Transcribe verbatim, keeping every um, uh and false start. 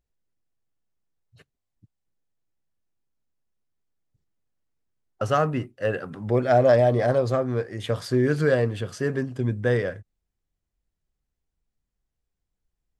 صاحبي أنا بقول انا يعني انا صاحبي شخصيته يعني شخصية بنت متضايقة.